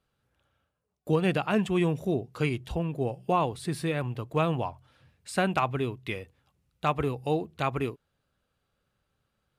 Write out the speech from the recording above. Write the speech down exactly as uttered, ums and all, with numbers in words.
国内的安卓用户可以通过 Wow C C M 的官网 三 W 点 W O W